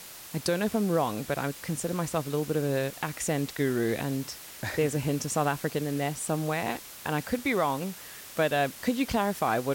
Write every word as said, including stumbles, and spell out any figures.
I don't know if I'm wrong, but I would consider myself a little bit of an accent guru, and there's a hint of South African in there somewhere, and I could be wrong, but uh, could you clarify what